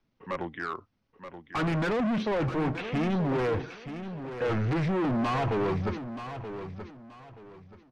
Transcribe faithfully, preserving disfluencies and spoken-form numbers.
Metal Gear. Metal Gear. I mean, Metal Gear Solid four came with a visual novel of the